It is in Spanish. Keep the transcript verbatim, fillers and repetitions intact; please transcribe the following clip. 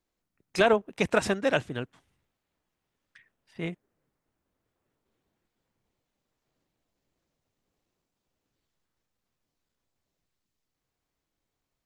Claro, que es trascender al final. Sí,